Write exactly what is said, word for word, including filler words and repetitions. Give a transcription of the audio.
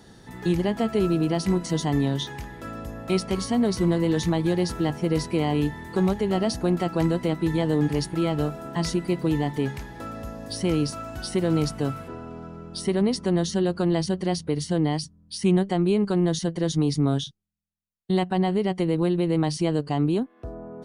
Hidrátate y vivirás muchos años. Estar sano es uno de los mayores placeres que hay, como te darás cuenta cuando te ha pillado un resfriado, así que cuídate. seis. Ser honesto. Ser honesto no solo con las otras personas, sino también con nosotros mismos. ¿La panadera te devuelve demasiado cambio?